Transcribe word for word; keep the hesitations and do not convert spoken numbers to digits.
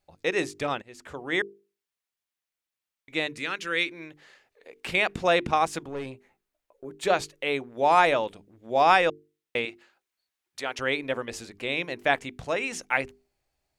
It is done. His career, again, DeAndre Ayton can't play possibly just a wild, wild day. DeAndre Ayton never misses a game. In fact, he plays, I